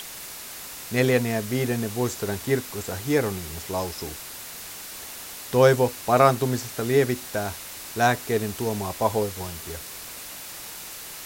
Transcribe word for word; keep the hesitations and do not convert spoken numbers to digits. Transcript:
Neljännen ja viidennen vuosisadan kirkkoisa Hieronymus lausuu: toivo parantumisesta lievittää lääkkeiden tuomaa pahoinvointia.